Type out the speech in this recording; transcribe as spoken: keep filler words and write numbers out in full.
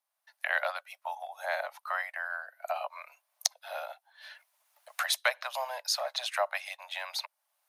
There are other people who have greater um, uh, perspectives on it, so I just drop a hidden gem